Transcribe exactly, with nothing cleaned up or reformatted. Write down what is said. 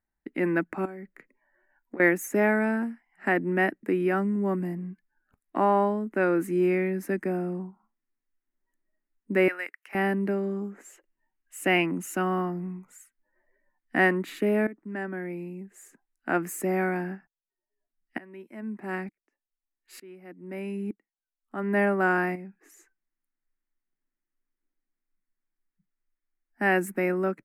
in the park where Sarah had met the young woman all those years ago. They lit candles, sang songs, and shared memories of Sarah and the impact she had made on their lives. As they looked